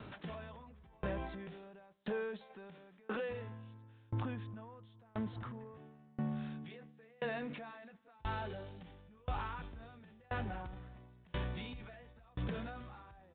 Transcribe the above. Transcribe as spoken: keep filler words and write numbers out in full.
Teuerung vor der Tür, das höchste Gericht prüft Notstandskur. Wir zählen keine Zahlen, nur Atem in der Nacht. Die Welt auf dünnem Eis.